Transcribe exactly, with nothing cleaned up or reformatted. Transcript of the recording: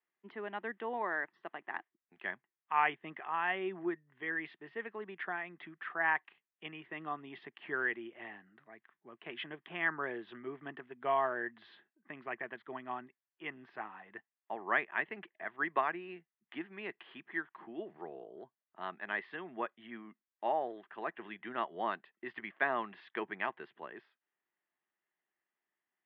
into another door, stuff like that. Okay. I think I would very specifically be trying to track anything on the security end, like location of cameras, movement of the guards, things like that that's going on inside. All right. I think everybody give me a keep your cool roll. Um, and I assume what you all collectively do not want is to be found scoping out this place.